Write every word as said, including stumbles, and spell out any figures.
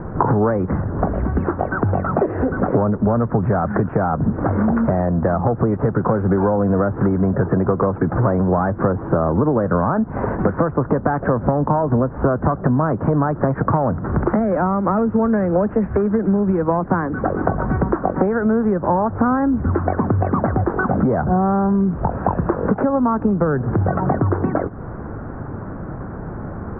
Great. Wonderful job. Good job. And uh, hopefully your tape recorders will be rolling the rest of the evening because Indigo Girls will be playing live for us uh, a little later on. But first, let's get back to our phone calls and let's uh, talk to Mike. Hey, Mike, thanks for calling. Hey, um, I was wondering, what's your favorite movie of all time? Favorite movie of all time? Yeah. Um, To Kill a Mockingbird.